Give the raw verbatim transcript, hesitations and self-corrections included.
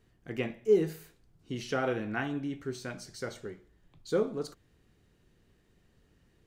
Again, if he shot at a ninety percent success rate. So let's go.